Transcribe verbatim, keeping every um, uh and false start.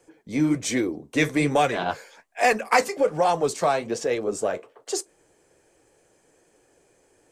you Jew, give me money. Yeah. And I think what Rahm was trying to say was like, just